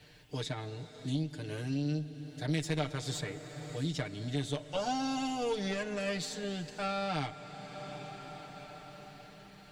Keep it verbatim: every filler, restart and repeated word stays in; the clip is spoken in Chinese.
我想您可能还没猜到他是谁，我一讲你们就说哦，原来是他。